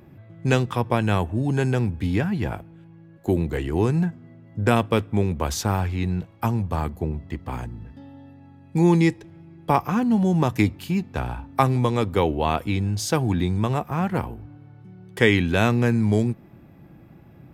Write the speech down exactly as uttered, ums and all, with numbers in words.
ng kapanahunan ng biyaya. Kung gayon, dapat mong basahin ang Bagong Tipan. Ngunit, paano mo makikita ang mga gawain sa huling mga araw? Kailangan mong